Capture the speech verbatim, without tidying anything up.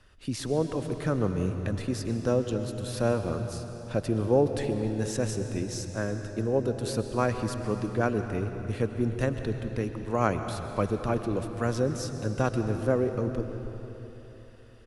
His want of economy and his indulgence to servants had involved him in necessities, and in order to supply his prodigality, he had been tempted to take bribes by the title of presents, and that in a very open